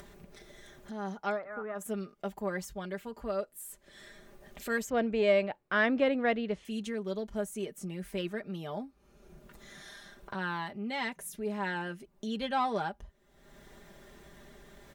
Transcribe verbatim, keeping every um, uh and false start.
Uh, all right, so we have some, of course, wonderful quotes. First one being, I'm getting ready to feed your little pussy its new favorite meal. Uh, next, we have, eat it all up.